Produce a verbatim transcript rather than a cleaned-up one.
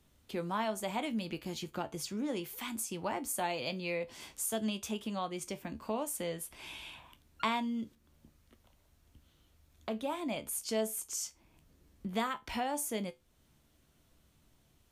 you're miles ahead of me because you've got this really fancy website and you're suddenly taking all these different courses. And again, it's just that person